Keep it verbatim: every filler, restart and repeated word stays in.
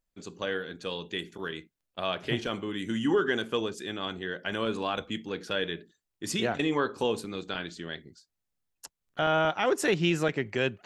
defensive player until day three. Uh, Kayshon Boutte, who you were going to fill us in on here, I know has a lot of people excited. Is he yeah. anywhere close in those dynasty rankings? Uh, I would say he's like a good